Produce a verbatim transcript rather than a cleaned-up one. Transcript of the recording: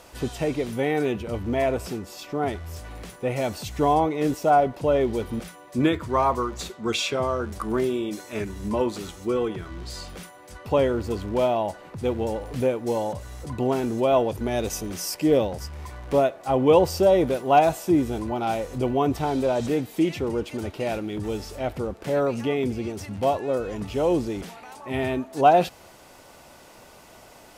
to take advantage of Madison's strengths. They have strong inside play with Nick Roberts, Rashard Green, and Moses Williams. Players as well that will, that will blend well with Madison's skills. But I will say that last season, when I, the one time that I did feature Richmond Academy was after a pair of games against Butler and Josie. And last